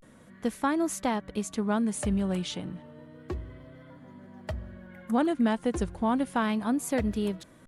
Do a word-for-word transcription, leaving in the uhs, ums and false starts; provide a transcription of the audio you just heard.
The final step is to run the simulation. One of methods of quantifying uncertainty of